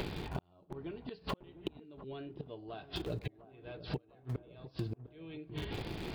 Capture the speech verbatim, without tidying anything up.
Uh, we're going to just put it in the one to the left. Apparently that's what everybody else has been doing.